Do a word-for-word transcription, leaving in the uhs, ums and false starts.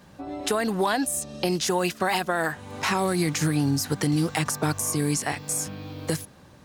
Join once, enjoy forever. Power your dreams with the new Xbox Series X.